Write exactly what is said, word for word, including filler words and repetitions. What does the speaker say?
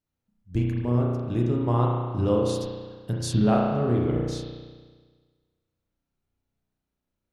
Big Mud, Little Mud, Lost, and Sulatna rivers.